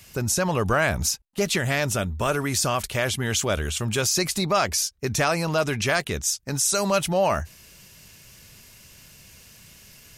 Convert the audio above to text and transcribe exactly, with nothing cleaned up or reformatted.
than similar brands. Get your hands on buttery soft cashmere sweaters from just sixty bucks, Italian leather jackets, and so much more.